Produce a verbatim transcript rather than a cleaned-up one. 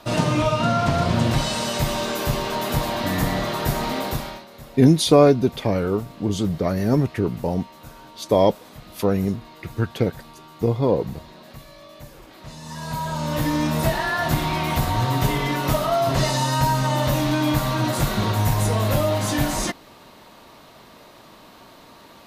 Inside the tire was a diameter bump stop frame to protect the hub.